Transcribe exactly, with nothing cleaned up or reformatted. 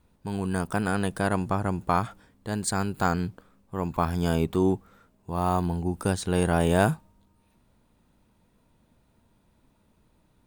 menggunakan aneka rempah-rempah dan santan. Rempahnya itu wah menggugah selera ya.